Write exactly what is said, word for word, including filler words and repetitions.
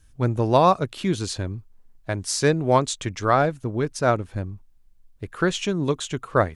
When the law accuses him, and sin wants to drive the wits out of him, a Christian looks to Christ.